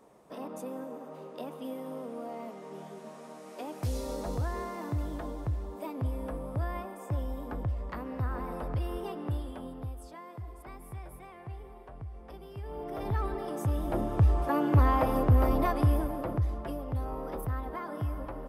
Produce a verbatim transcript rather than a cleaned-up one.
Where to if you were me? If you were me, then you would see I'm not being mean, it's just necessary. If you could only see from my point of view, you know it's not about you.